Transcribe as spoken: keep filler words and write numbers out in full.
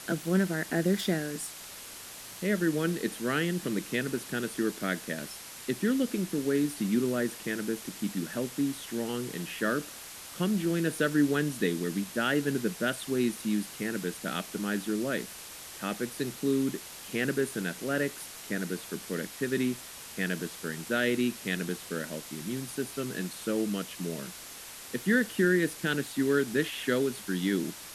of one of our other shows. Hey everyone, it's Ryan from the Cannabis Connoisseur Podcast. If you're looking for ways to utilize cannabis to keep you healthy, strong, and sharp, come join us every Wednesday where we dive into the best ways to use cannabis to optimize your life. Topics include cannabis and athletics, cannabis for productivity, cannabis for anxiety, cannabis for a healthy immune system, and so much more. If you're a curious connoisseur, this show is for you.